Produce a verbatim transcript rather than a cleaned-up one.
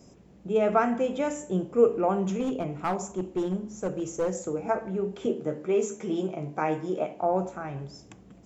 The advantages include laundry and housekeeping services to help you keep the place clean and tidy at all times